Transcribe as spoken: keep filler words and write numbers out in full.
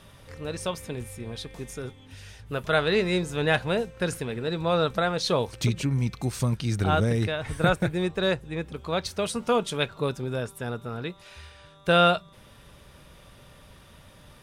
нали, собственици си имаше, които са направили и ние им звъняхме, търсиме ги, нали, може да направим шоу. Чичо, Митко, Фънки, здравей! А, така, здрасти, Димитре, Димитър Ковачев, точно този човек, който ми даде сцената, нали. Та...